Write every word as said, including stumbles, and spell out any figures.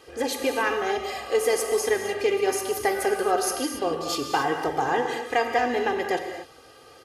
Zaśpiewamy zespół Srebrne Pierwiostki w tańcach dworskich, bo dzisiaj bal to bal, prawda? My mamy też